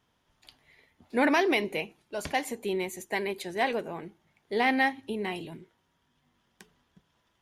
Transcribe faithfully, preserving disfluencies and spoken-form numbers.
Normalmente, los calcetines están hechos de algodón, lana y nailon.